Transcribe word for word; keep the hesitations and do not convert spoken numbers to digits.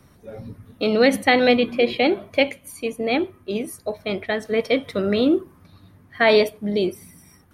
In Western meditation texts his name is often translated to mean highest bliss.